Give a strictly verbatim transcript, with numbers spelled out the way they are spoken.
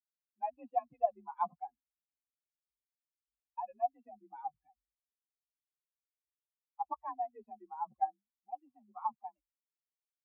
najis yang tidak dimaafkan. Ada najis yang dimaafkan. Apakah najis yang dimaafkan? Najis yang dimaafkan